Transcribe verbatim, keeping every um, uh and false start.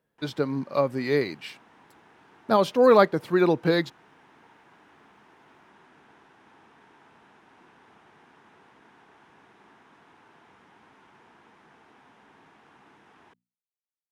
wisdom of the age. Now, a story like The Three Little Pigs